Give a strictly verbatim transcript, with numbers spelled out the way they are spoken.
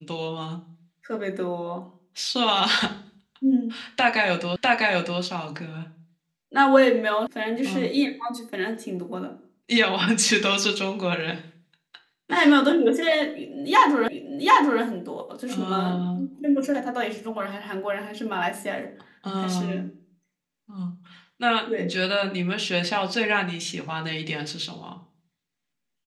多吗？特别多。是吗？嗯，大概有多大概有多少个？那我也没有，反正就是嗯，一眼望去，反正挺多的。一眼望去都是中国人。那也没有，都是有些亚洲人，亚洲人很多，就什么嗯认不出来他到底是中国人还是韩国人还是马来西亚人，还是嗯嗯。那你对。觉得你们学校最让你喜欢的一点是什么？